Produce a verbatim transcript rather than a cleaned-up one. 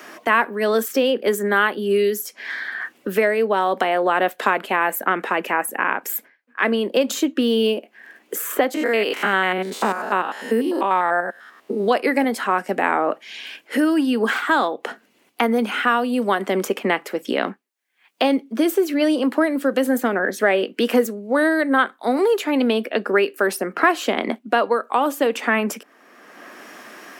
that real estate is not used very well by a lot of podcasts on podcast apps. I mean, it should be such a great time about who you are, what you're going to talk about, who you help, and then how you want them to connect with you. And this is really important for business owners, right? Because we're not only trying to make a great first impression, but we're also trying to